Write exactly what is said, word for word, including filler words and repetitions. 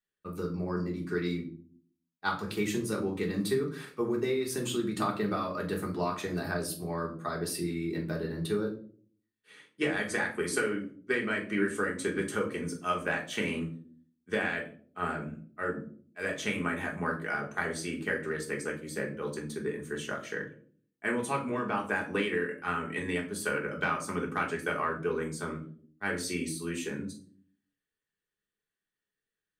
of the more nitty-gritty applications that we'll get into, but would they essentially be talking about a different blockchain that has more privacy embedded into it? Yeah, exactly. So they might be referring to the tokens of that chain that um, are that chain might have more uh, privacy characteristics, like you said, built into the infrastructure. And we'll talk more about that later um, in the episode about some of the projects that are building some privacy solutions.